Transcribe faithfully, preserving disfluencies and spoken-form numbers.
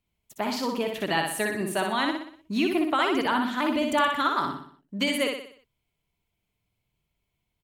Special gift for that certain someone? You can find it on hi bid dot com. Visit